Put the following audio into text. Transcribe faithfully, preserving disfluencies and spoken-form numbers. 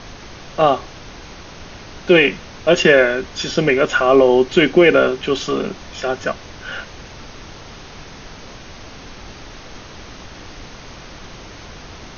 啊，对，而且其实每个茶楼最贵的就是虾饺。